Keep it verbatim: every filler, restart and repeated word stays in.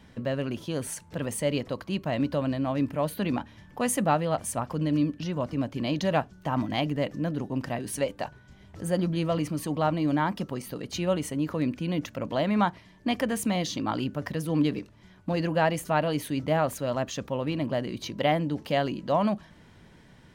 Beverly Hills, prve serije tog tipa emitovane na ovim prostorima, koja se bavila svakodnevnim životima tinejdžera tamo negde na drugom kraju sveta. Zaljubljivali smo se u glavne junake, poistovećivali sa njihovim tinejdž problemima, nekada smešnim, ali ipak razumljivim. Moji drugari stvarali su ideal svoje lepše polovine gledajući Brendu, Kelly i Donu,